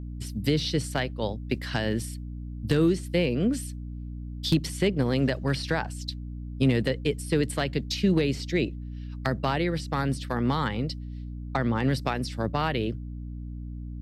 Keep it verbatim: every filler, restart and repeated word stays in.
this vicious cycle because those things keep signaling that we're stressed. You know, that it, so it's like a two-way street. Our body responds to our mind. Our mind responds to our body.